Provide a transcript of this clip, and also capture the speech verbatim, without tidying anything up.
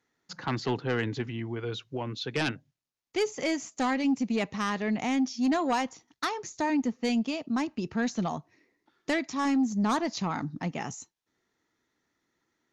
cancelled her interview with us once again. This is starting to be a pattern, and you know what? I'm starting to think it might be personal. Third time's not a charm, I guess.